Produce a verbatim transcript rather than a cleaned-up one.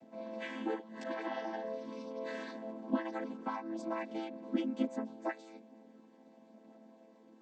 Wanna go to the farmer's market, we can get some fresh